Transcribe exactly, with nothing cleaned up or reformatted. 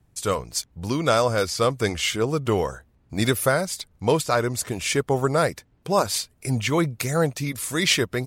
Stones, Blue Nile has something she'll adore. Need it fast? Most items can ship overnight. Plus, enjoy guaranteed free shipping